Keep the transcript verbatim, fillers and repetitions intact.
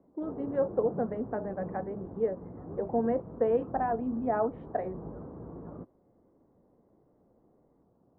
Inclusive, eu estou também fazendo academia. Eu comecei para aliviar o estresse.